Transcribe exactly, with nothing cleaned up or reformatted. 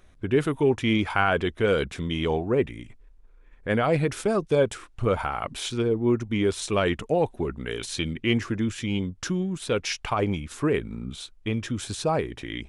The difficulty had occurred to me already, and I had felt that perhaps there would be a slight awkwardness in introducing two such tiny friends into society.